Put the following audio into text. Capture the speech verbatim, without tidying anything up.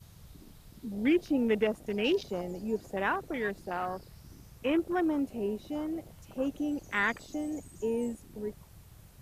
reaching the destination that you've set out for yourself, implementation, taking action is required.